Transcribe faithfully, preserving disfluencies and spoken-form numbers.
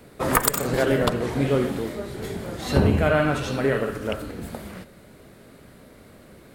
Tras a Galega de dos mil oito se dedicara a asesomaría ao particular.